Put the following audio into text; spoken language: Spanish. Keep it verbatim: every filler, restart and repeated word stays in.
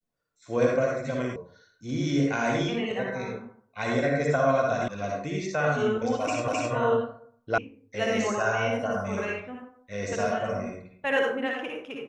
Fue prácticamente y ahí era que ahí era que estaba la tarima del artista y, Todo pues, la músico y zona todo, la y la decoración, eso es exactamente, correcto, pero no exactamente. pero mira que que